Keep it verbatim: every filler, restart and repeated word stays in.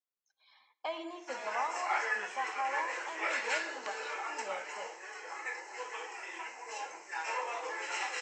Ayen i teḍra di Saḥara anagar lweḥc tuyat.